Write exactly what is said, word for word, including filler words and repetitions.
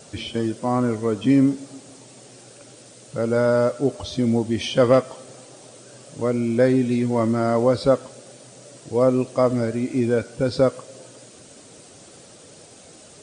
الشيطان الرجيم. فلا أقسم بالشفق والليل وما وسق والقمر إذا اتسق